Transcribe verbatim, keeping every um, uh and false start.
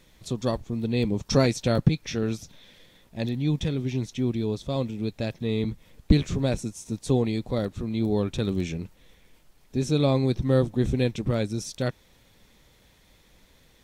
also dropped from the name of TriStar Pictures, and a new television studio was founded with that name, built from assets that Sony acquired from New World Television. This, along with Merv Griffin Enterprises, started